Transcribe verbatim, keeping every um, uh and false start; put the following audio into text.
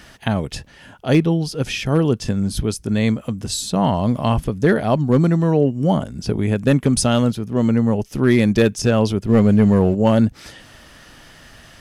out. Idols of Charlatans was the name of the song off of their album, Roman numeral one. So we had Then Come Silence with Roman numeral three and Dead Cells with Roman numeral one.